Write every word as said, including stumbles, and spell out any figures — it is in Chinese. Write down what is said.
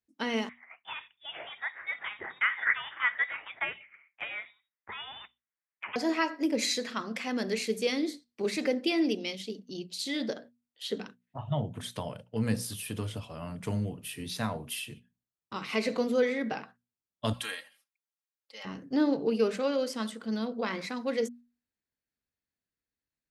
哎呀，好像他那个食堂开门的时间是不是跟店里面是一致的，是吧？啊，那我不知道哎，我每次去都是好像中午去，下午去。啊，还是工作日吧？哦，对，对啊，那我有时候我想去，可能晚上或者